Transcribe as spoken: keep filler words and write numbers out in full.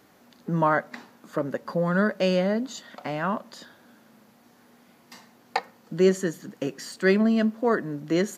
mark from the corner edge out. This is extremely important. This